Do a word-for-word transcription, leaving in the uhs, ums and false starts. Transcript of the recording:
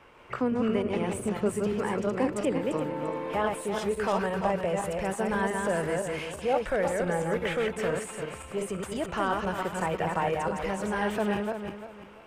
Kunden den ersten positiven Eindruck am Telefon. Herzlich willkommen bei Best Personal Service, Your Personal Recruiters. Wir sind Ihr Partner für Zeitarbeit und Personalvermittlung.